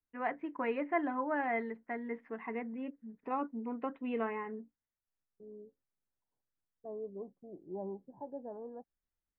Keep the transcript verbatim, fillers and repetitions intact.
دلوقتي كويسة، اللي هو الستانلس والحاجات دي بتقعد مدة طويلة يعني. مم. طيب انتي يعني في حاجة زمان مثلا